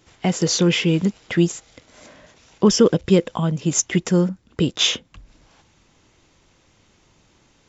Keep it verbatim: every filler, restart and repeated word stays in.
as associated tweets also appeared on his Twitter page.